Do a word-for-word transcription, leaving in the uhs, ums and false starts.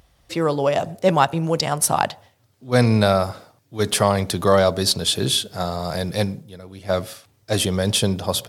If you're a lawyer, there might be more downside. When uh, we're trying to grow our businesses uh, and, and, you know, we have, as you mentioned, hosp-